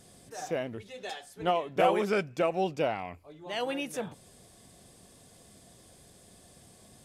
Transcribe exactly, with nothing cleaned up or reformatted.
Sandwich. We did that. Spin no, that no, was we... a double down. Oh, now we need some...